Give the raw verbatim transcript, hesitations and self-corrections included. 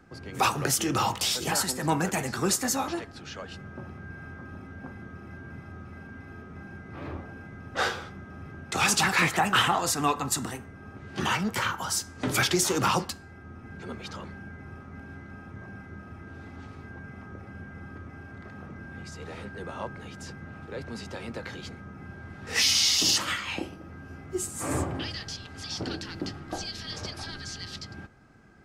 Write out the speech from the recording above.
Warum bist du überhaupt hier? Das ist im Moment deine größte Sorge? Du hast ja nicht dein Chaos in Ordnung zu bringen. Mein Chaos? Verstehst du überhaupt? Kümmere mich drum. Ich sehe da hinten überhaupt nichts. Vielleicht muss ich dahinter kriechen. Scheiße. Raider-Team, Sichtkontakt. Ziel verlässt den Service-Lift.